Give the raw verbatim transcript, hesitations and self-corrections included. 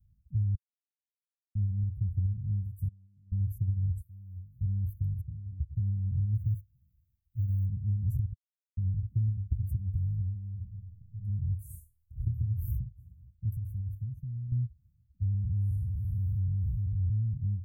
äh, ja, mehr Komponenten sozusagen benutzt oder als Windows-Fans und ähnliches. Aber man ist halt hundert Prozent da, wo wir als Hackers mit so viel Stunden nehmen. Und, äh, und